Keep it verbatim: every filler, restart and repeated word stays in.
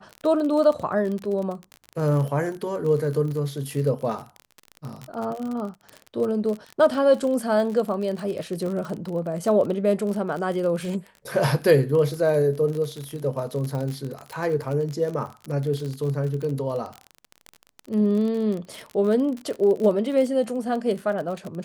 多伦多的华人多吗？嗯，华人多，如果在多伦多市区的话，啊，啊，多伦多，那它的中餐各方面它也是就是很多呗，像我们这边中餐满大街都是。对，如果是在多伦多市区的话，中餐是它还有唐人街嘛，那就是中餐就更多了。嗯，我们这我我们这边现在中餐可以发展到什么